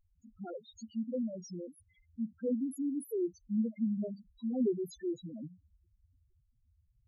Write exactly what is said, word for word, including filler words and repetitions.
approach to capital maintenance has previously received independent high-level scrutiny.